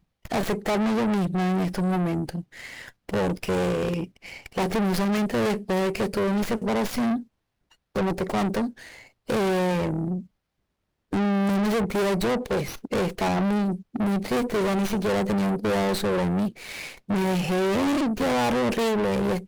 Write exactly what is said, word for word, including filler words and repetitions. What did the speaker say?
aceptarme yo misma en estos momentos, porque lastimosamente después de que tuve mi separación, como te cuento, eh, no me sentía yo, pues estaba muy, muy triste, ya ni siquiera tenía un cuidado sobre mí, me dejé llevar horrible